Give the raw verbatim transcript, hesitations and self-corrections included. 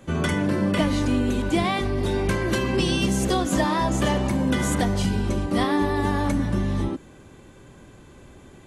Každý den místo zázraků stačí nám.